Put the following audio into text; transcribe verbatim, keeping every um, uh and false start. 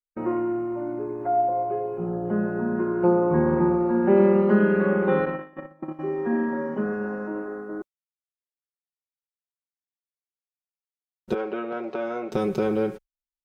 Dun, dun, dun, dun, dun, dun.